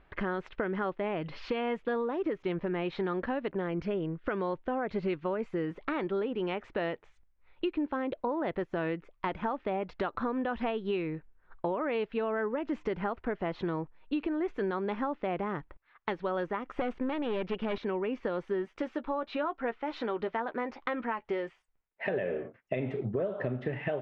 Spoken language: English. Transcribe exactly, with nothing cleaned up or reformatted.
Cast from Health Ed shares the latest information on COVID nineteen from authoritative voices and leading experts. You can find all episodes at health ed dot com dot a u. Or if you're a registered health professional, you can listen on the Health Ed app, as well as access many educational resources to support your professional development and practice. Hello, and welcome to Health